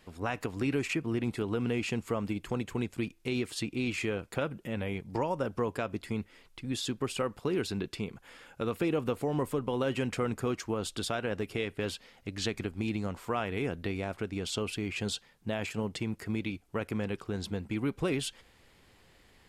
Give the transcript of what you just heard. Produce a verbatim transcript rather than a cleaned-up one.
of lack of leadership leading to elimination from the twenty twenty-three A F C Asia Cup and a brawl that broke out between two superstar players in the team. The fate of the former football legend turned coach was decided at the K F S executive meeting on Friday, a day after the association's national team committee recommended Klinsmann be replaced.